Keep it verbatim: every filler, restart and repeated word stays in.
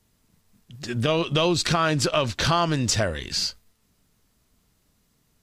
th- those kinds of commentaries.